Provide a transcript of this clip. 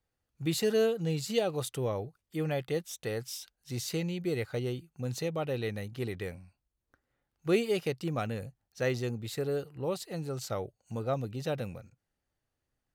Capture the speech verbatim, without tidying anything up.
बिसोरो नैजि आगस्तआव United states जिसे नि बेरेखायै मोनसे बादायलायनाय गेलेदों, बै एखे टीमानो जायजों बिसोरो ल'स एंजिल्सआव मोगा-मोगि जादोंमोन।